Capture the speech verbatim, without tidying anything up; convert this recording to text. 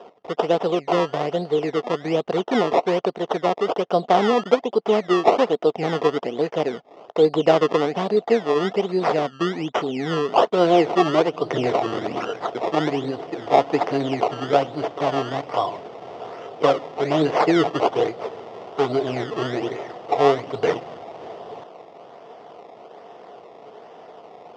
Председател Байден вели да събия прекинат, което председателска кампания, докато това бил съветът на неговите лекари. Той го даде коментарите в интервю за Би И Ти News. Well, I have some medical condition. If somebody is about to claim they should be right this problem, not call. But I made a serious mistake in the, in the, in the whole debate.